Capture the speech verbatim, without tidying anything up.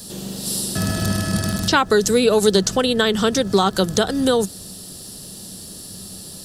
Chopper three over the twenty-nine hundred block of Dutton Mill